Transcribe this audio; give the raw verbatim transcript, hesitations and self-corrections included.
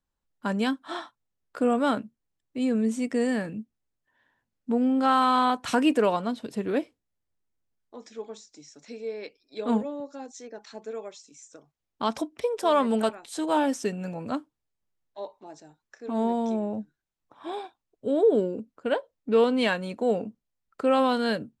아니야? 그러면 이 음식은 뭔가 닭이 들어가나? 저- 재료에? 어, 들어갈 수도 있어. 되게 어. 여러 가지가 다 들어갈 수 있어. 아, 토핑처럼 조건에 뭔가 따라서. 추가할 수 있는 건가? 어, 맞아. 그런 느낌이야. 어, 오, 그래? 면이 아니고, 그러면은